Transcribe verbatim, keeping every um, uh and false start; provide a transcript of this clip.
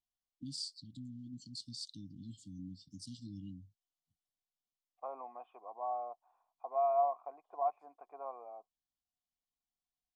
بس تقريبا يعني خلاص بس كده تحفة عامة متنساش تجربها. حلو ماشي، يبقى بقى هبقى خليك تبعت لي انت كده ولا